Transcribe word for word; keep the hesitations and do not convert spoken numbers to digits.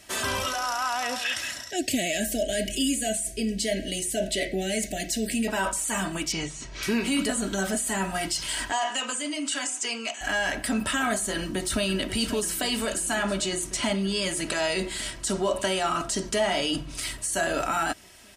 Okay, I thought I'd ease us in gently subject-wise by talking about sandwiches. Who doesn't love a sandwich? Uh, there was an interesting uh, comparison between people's favourite sandwiches ten years ago to what they are today. So uh,